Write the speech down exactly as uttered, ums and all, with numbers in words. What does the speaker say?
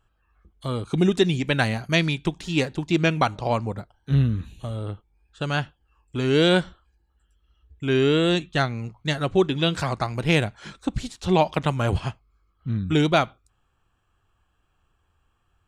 เออคือไม่รู้จะหนีไปไหนอ่ะแม่งมีทุกที่อ่ะทุกที่แม่งบั่นทอนหมดอ่ะอืมเออใช่ไหมหรือหรืออย่างเนี่ยเราพูดถึงเรื่องข่าวต่างประเทศอ่ะคือพี่ทะเลาะกันทำไมวะหรือแบบ